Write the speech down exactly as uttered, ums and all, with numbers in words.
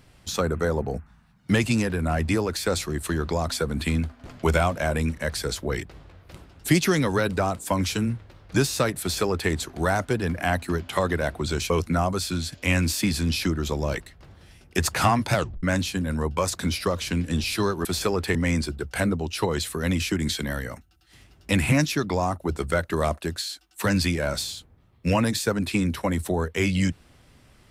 sight available, making it an ideal accessory for your Glock seventeen without adding excess weight. Featuring a red dot function, this sight facilitates rapid and accurate target acquisition, both novices and seasoned shooters alike. Its compact dimension and robust construction ensure it facilitates remains a dependable choice for any shooting scenario. Enhance your Glock with the Vector Optics Frenzy S one X seventeen twenty-four A U.